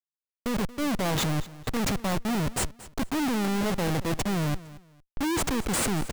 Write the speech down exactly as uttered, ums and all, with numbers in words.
For the full version, twenty-five minutes, depending on the available time. Please take a seat.